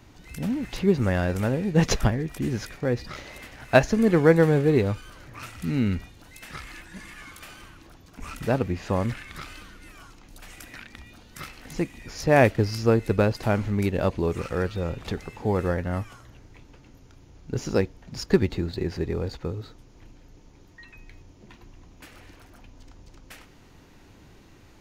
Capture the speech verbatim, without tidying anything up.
I have tears in my eyes. Am I really that tired? Jesus Christ. I still need to render my video. Hmm. That'll be fun. It's like sad because this is like the best time for me to upload or to, to record right now. This is like, this could be Tuesday's video, I suppose.